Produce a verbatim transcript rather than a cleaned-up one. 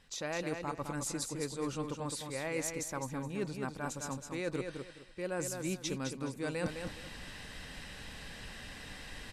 Celli, o Papa Francisco rezou junto com os fiéis que estavam reunidos na Praça São Pedro pelas vítimas do violento